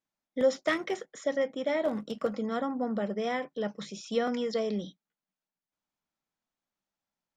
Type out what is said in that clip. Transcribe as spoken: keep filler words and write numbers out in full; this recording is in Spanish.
Los tanques se retiraron y continuaron bombardear la posición israelí.